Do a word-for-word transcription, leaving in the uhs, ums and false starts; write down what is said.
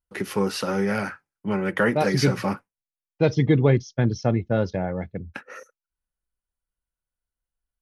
looking for. So yeah, I'm having a great That's day a so good, far. that's a good way to spend a sunny Thursday, I reckon.